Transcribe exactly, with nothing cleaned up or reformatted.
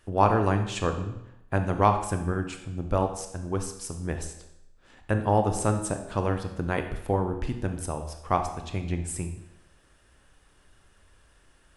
The water lines shorten, and the rocks emerge from the belts and wisps of mist, and all the sunset colors of the night before repeat themselves across the changing scene.